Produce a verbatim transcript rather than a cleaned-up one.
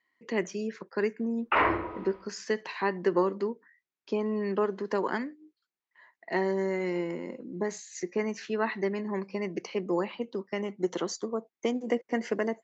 الفكرة دي فكّرتني بقصة حد برضه كان برضه توأم، آآ بس كانت في واحدة منهم كانت بتحب واحد وكانت بتراسله، والتاني ده كان في بلد